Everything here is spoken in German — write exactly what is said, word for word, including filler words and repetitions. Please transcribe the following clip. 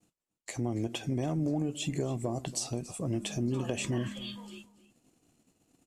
Kann man mit mehrmonatiger Wartezeit auf einen Termin rechnen?